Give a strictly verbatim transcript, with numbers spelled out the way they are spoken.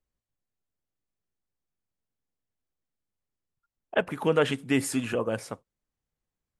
É porque quando a gente decide jogar essa